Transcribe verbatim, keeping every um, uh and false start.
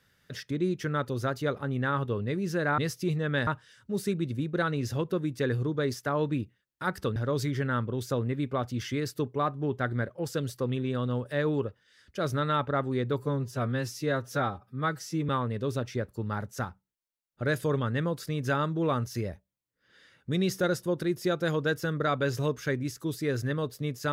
štyri, čo na to zatiaľ ani náhodou nevyzerá, nestihneme a musí byť vybraný zhotoviteľ hrubej stavby. Ak to hrozí, že nám Brusel nevyplatí šiestu platbu takmer osemsto miliónov eur. Čas na nápravu je do konca mesiaca, maximálne do začiatku marca. Reforma nemocníc a ambulancie. Ministerstvo tridsiateho decembra bez hĺbšej diskusie s nemocnicami